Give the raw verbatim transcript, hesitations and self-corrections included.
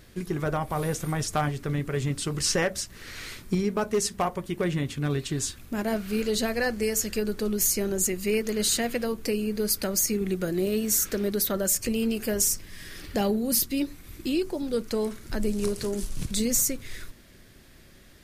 que ele vai dar uma palestra mais tarde também para a gente sobre sepsis e bater esse papo aqui com a gente, né, Letícia? Maravilha, já agradeço aqui ao doutor Luciano Azevedo, ele é chefe da U T I do Hospital Sírio-Libanês, também do Hospital das Clínicas da U S P, e como o doutor Adenilton disse,